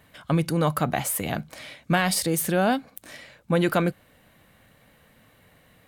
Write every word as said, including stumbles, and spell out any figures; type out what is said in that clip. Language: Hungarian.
amit unoka beszél. Másrésztről, mondjuk amikor